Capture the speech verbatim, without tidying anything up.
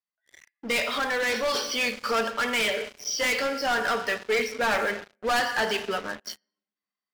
The Honorable Sir Con O'Neill, second son of the first Baron, was a diplomat.